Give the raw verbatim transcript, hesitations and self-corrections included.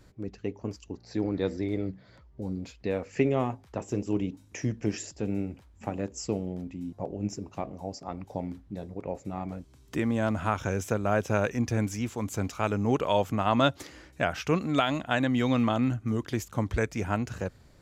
mit Rekonstruktion der Sehnen und der Finger. Das sind so die typischsten Verletzungen, die bei uns im Krankenhaus ankommen in der Notaufnahme. Demian Hache ist der Leiter Intensiv- und zentrale Notaufnahme. Ja, stundenlang einem jungen Mann möglichst komplett die Hand retten.